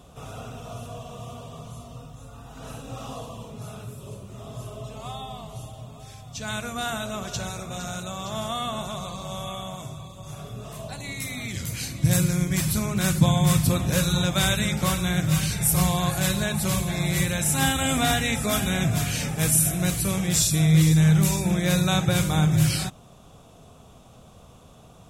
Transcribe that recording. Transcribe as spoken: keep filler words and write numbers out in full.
کربلا کربلا علی دل میتونه با تو دل بری کنه، سائل تو میره سربری کنه، اسم تو میشینه روی لب من.